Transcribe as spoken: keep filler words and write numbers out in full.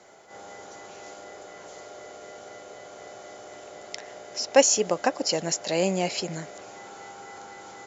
спасибо как у тебя настроение афина